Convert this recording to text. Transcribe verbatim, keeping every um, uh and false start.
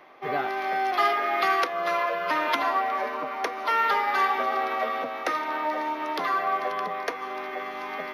We got